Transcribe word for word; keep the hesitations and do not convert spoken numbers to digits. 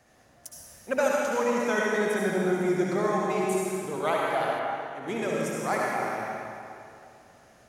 And about twenty, thirty minutes into the movie, the girl meets the right guy. And we know he's the right guy